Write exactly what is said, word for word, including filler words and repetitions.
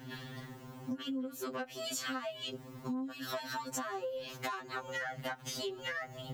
มินรู้สึกว่าพี่ชัยไม่ค่อยเข้าใจการทำงานกับทีมงานนี้